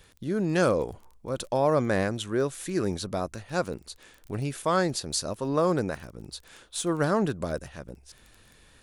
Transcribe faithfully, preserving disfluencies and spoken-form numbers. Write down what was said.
You know what are a man's real feelings about the heavens when he finds himself alone in the heavens, surrounded by the heavens.